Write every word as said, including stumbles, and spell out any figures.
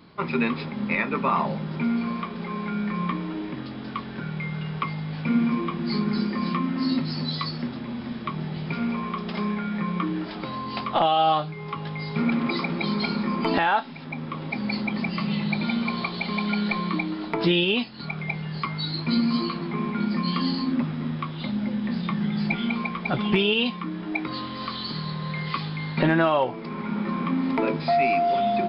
consonants and a vowel. Uh, F, D, a B, and an O. Let's see, what do